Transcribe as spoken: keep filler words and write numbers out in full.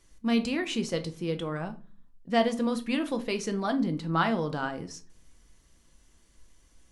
"My dear," she said to Theodora, "that is the most beautiful face in London to my old eyes."